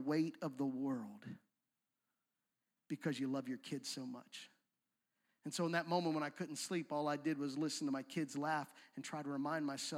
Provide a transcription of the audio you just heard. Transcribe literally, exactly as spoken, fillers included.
weight of the world because you love your kids so much. And so in that moment when I couldn't sleep, all I did was listen to my kids laugh and try to remind myself